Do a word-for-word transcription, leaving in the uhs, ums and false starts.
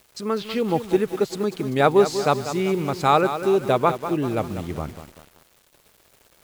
اتھ منٛز چھِ مختلف قٕسمٕک مٮ۪وٕ، سبزی، مسالہٕ تہٕ دوا کُلۍ لبنہٕ یِوان۔